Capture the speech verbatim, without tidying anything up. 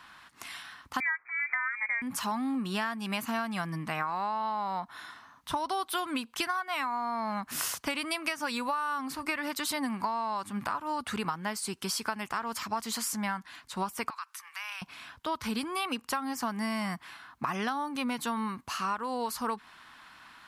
정미아님의 사연이었는데요. 저도 좀 밉긴 하네요. 대리님께서 이왕 소개를 해주시는 거 좀 따로 둘이 만날 수 있게 시간을 따로 잡아주셨으면 좋았을 것 같은데, 또 대리님 입장에서는 말 나온 김에 좀 바로 서로